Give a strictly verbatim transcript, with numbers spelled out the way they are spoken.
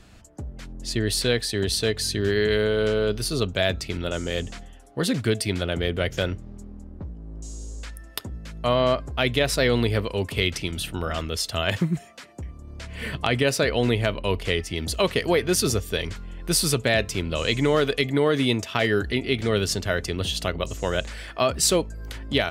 Series six, Series six, Series... Uh, this is a bad team that I made. Where's a good team that I made back then? Uh, I guess I only have okay teams from around this time. I guess I only have okay teams. Okay, wait, this is a thing. This was a bad team, though. Ignore the ignore the entire ignore this entire team. Let's just talk about the format. Uh, so, yeah,